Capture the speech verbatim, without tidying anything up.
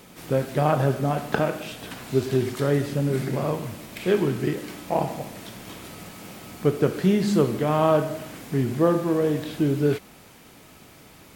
that God has not touched with his grace and his love. It would be awful. But the peace of God reverberates through this